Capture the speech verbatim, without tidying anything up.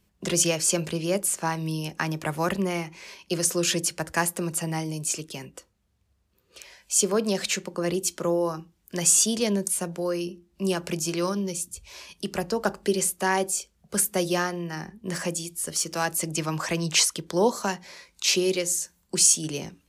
Друзья, всем привет! С вами Аня Проворная, и вы слушаете подкаст «Эмоциональный интеллигент». Сегодня я хочу поговорить про насилие над собой, неопределенность и про то, как перестать постоянно находиться в ситуации, где вам хронически плохо, через усилие.